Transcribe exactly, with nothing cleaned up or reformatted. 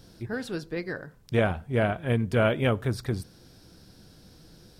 Hers was bigger. Yeah, yeah. And, uh, you know, because because